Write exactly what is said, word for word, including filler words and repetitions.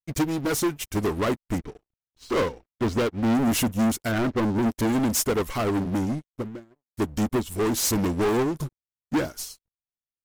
T V message to the right people. So, does that mean we should use Ant on LinkedIn instead of hiring me, the man, the deepest voice in the world? Yes.